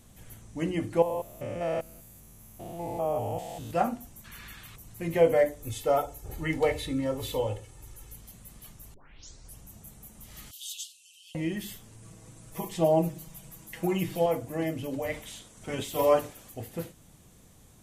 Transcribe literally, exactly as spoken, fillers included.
When you've got uh, done, then go back and start re-waxing the other side. Use puts on twenty-five grams of wax per side or fifty